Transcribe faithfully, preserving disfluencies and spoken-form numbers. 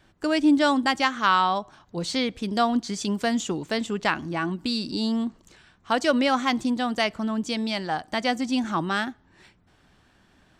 各位听众大家好，我是屏东执行分署分署长杨碧英，好久没有和听众在空中见面了，大家最近好吗？